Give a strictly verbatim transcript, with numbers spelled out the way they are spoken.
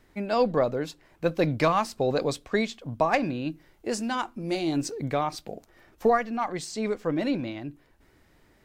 You know, brothers, that the gospel that was preached by me is not man's gospel. For I did not receive it from any man,